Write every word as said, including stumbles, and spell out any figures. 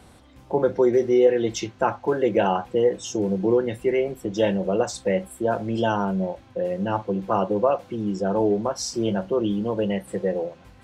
Come puoi vedere, le città collegate sono Bologna, Firenze, Genova, La Spezia, Milano, eh, Napoli, Padova, Pisa, Roma, Siena, Torino, Venezia e Verona.